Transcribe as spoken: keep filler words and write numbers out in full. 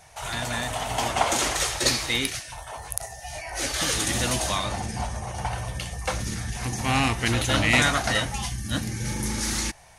Này này tí rồi kita lupa apa apa ini